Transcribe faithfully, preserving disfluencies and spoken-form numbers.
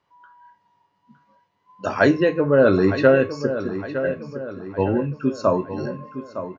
The hijacker were later accepted and flown to Saudi Arabia.